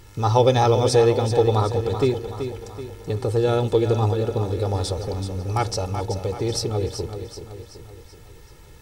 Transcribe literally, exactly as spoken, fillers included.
Más jóvenes a lo mejor se dedican un poco más a competir, y entonces ya un poquito más mayores cuando dedicamos a eso, a marcha, no a competir, sino a disfrutar.